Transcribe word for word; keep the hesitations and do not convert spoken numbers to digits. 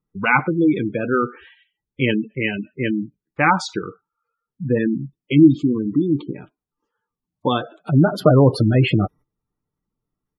rapidly and better and and and faster than any human being can. But and that's where automation